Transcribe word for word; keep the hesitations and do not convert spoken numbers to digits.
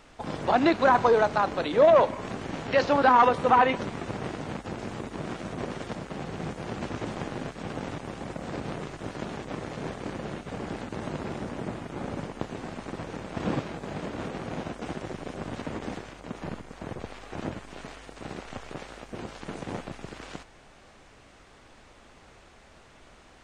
भन्ने कुराको एउटा तात्पर्य हो। त्यसो हुँदा अब स्वाभाविक